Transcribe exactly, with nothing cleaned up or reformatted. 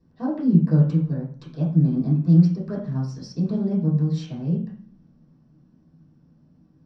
How do you go to work to get men and things to put houses into livable shape?